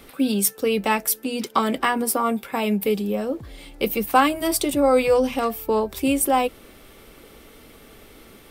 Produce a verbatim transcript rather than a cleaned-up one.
Increase playback speed on Amazon Prime Video. If you find this tutorial helpful, please like